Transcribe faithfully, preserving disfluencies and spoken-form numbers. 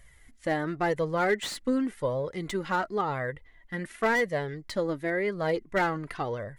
them by the large spoonful into hot lard, and fry them till a very light brown color.